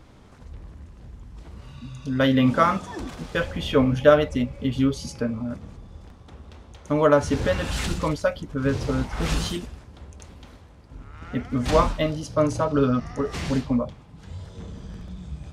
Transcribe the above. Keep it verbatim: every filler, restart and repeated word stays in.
Là il a une quarante de percussion, je l'ai arrêté et j'ai aussi stun. Voilà. Donc voilà, c'est plein de petits trucs comme ça qui peuvent être très utiles et voire indispensables pour, pour les combats.